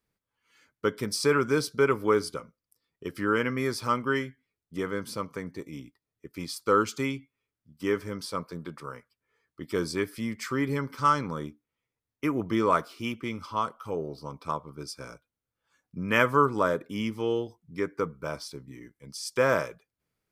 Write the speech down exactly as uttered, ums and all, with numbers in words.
But consider this bit of wisdom. If your enemy is hungry, give him something to eat. If he's thirsty, give him something to drink. Because if you treat him kindly, it will be like heaping hot coals on top of his head. Never let evil get the best of you. Instead,